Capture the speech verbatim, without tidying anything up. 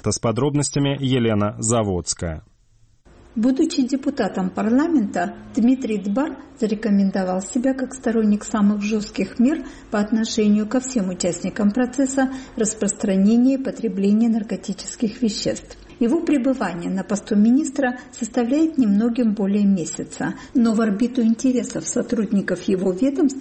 С подробностями Елена Заводская. Будучи депутатом парламента, Дмитрий Дбар зарекомендовал себя как сторонник самых жестких мер по отношению ко всем участникам процесса распространения и потребления наркотических веществ. Его пребывание на посту министра составляет немногим более месяца, но в орбиту интересов сотрудников его ведомства